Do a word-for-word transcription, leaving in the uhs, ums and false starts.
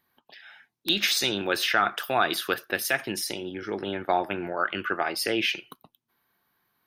Each scene was shot twice, with the second scene usually involving more improvisation.